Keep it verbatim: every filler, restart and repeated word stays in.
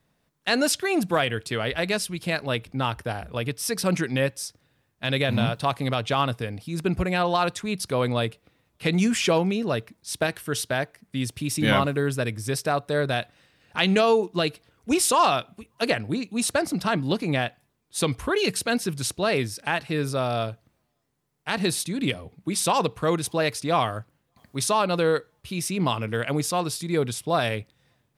And the screen's brighter too. I, I guess we can't like knock that. Like it's six hundred nits. And again, mm-hmm. uh, talking about Jonathan, he's been putting out a lot of tweets going like, can you show me like spec for spec these P C yeah. monitors that exist out there that I know like we saw, again, we, we spent some time looking at some pretty expensive displays at his, uh, at his studio. We saw the Pro Display X D R. We saw another P C monitor and we saw the studio display.